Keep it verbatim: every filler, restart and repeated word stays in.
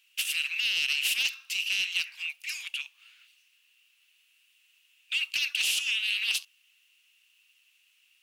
affermare i fatti che egli ha compiuto, non tanto solo nella nostra